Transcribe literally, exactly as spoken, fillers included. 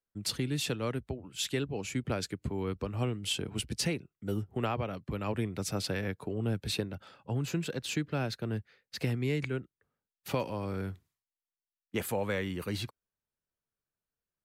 Trille Charlotte Bol Skjelborg, sygeplejerske på Bornholms Hospital, med. Hun arbejder på en afdeling, der tager sig af coronapatienter, og hun synes, at sygeplejerskerne skal have mere i løn for at... Ja, for at være i risiko.